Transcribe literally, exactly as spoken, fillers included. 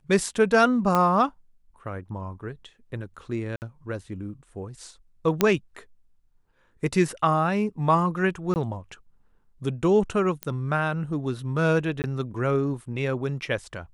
"Mister Dunbar," cried Margaret, in a clear, resolute voice, "awake! It is I, Margaret Wilmot, the daughter of the man who was murdered in the grove near Winchester.